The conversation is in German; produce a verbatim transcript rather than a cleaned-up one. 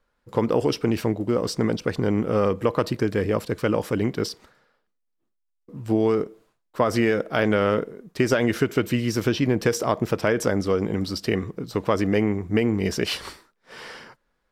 Kommt auch ursprünglich von Google aus einem entsprechenden äh, Blogartikel, der hier auf der Quelle auch verlinkt ist, wo quasi eine These eingeführt wird, wie diese verschiedenen Testarten verteilt sein sollen in dem System, so quasi mengen, mengenmäßig.